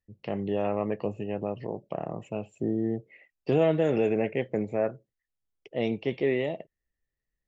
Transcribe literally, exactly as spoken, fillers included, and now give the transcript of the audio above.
cambiaba, me conseguía la ropa, o sea, sí. Yo solamente le tenía que pensar en qué quería